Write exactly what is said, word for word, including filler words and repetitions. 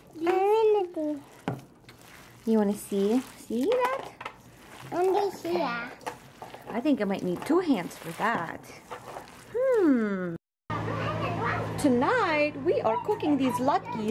You want to see? See that? Under here. I think I might need two hands for that. Hmm. Tonight we are cooking these latkes.